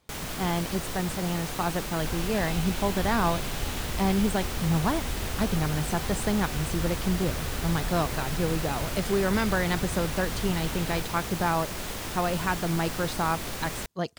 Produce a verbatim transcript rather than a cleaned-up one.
and it's been sitting in his closet for like a year, and he pulled it out, and he's like, you know what? I think I'm going to set this thing up and see what it can do. I'm like, oh God, here we go. If we remember in episode thirteen, I think I talked about how I had the Microsoft X, like